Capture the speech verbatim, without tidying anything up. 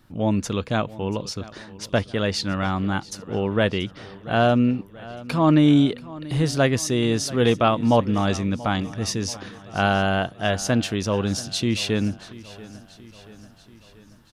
one to look out for. Lots of speculation around that already. Um, Carney, his legacy is really about modernising the bank. This is uh, a centuries-old institution.